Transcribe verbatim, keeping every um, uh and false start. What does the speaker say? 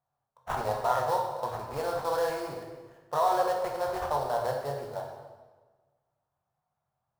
Sin embargo, consiguieron sobrevivir, probablemente gracias a una red creativa.